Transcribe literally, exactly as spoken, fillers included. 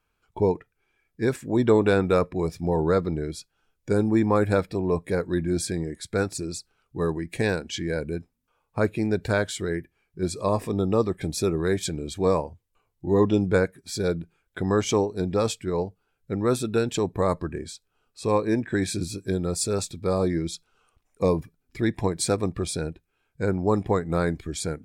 Quote, if we don't end up with more revenues, then we might have to look at reducing expenses where we can, she added. Hiking the tax rate is often another consideration as well. Rodenbeck said commercial, industrial, and residential properties saw increases in assessed values of three point seven percent and one point nine percent